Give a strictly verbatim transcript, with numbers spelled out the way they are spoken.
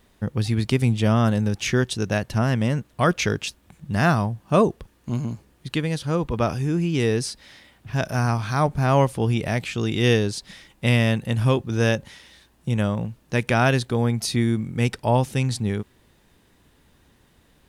was he was giving John and the church at that time and our church now hope. Mm-hmm. He's giving us hope about who he is, how how powerful he actually is, and and hope that, you know, that God is going to make all things new.